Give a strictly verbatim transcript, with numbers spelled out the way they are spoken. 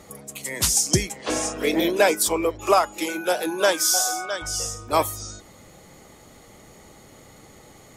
Can't sleep. Rainy nights on the block, ain't nothing nice. Nothing.